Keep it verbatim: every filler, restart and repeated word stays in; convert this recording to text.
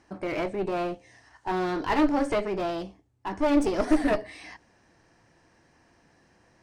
up there every day. Um, I don't post every day. I plan to.